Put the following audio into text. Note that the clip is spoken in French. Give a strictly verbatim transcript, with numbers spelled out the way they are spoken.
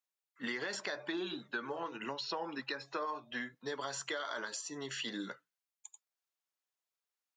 Les rescapés demandent l'ensemble des castors du Nebraska à la cinéphile.